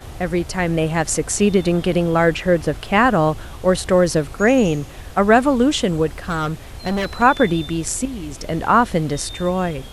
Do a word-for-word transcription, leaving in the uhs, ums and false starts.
Every time they have succeeded in getting large herds of cattle or stores of grain, a revolution would come and their property be seized and often destroyed.